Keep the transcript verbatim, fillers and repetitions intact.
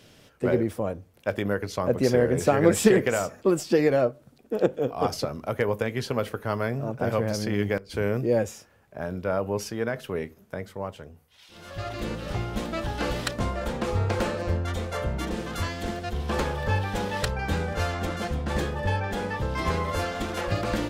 think right. it'd be fun. At the American Songbook At the American Songbook Series. Shake it up. Let's shake it up. Awesome. Okay, well, thank you so much for coming. Oh, I hope to see me. you again soon. Yes. And uh, we'll see you next week. Thanks for watching.